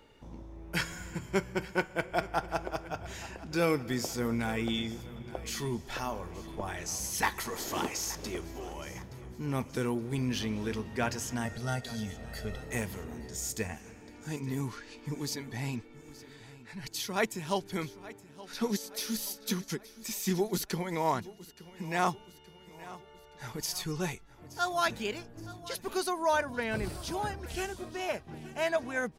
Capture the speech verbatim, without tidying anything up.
Don't be so naive. True power requires sacrifice, dear boy. Not that a whinging little gutter snipe like you could ever understand. I knew he was in pain, and I tried to help him, but I was too stupid to see what was going on. And now, now it's too late. Oh, I get it. Just because I ride around in a giant mechanical bear, and I wear a